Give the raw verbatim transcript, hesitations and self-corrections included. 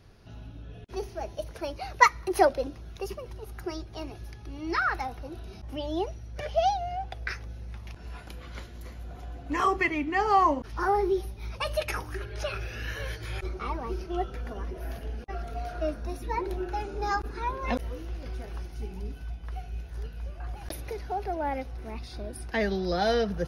This one is clean, but it's open. This one is clean and it's not open. Green, pink. No, Biddy, no. All of these, it's a collection. I like lip gloss. There's this one, there's nail polish. This could hold a lot of brushes. I love the